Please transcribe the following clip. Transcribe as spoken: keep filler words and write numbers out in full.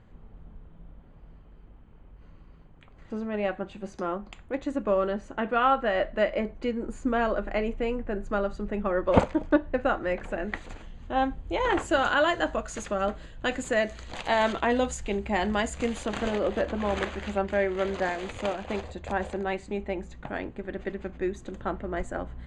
Doesn't really have much of a smell, which is a bonus. I'd rather that it didn't smell of anything than smell of something horrible, if that makes sense. Um, yeah, so I like that box as well. Like I said, um, I love skincare, and my skin's suffering a little bit at the moment because I'm very run down. So I think to try some nice new things to try and give it a bit of a boost and pamper myself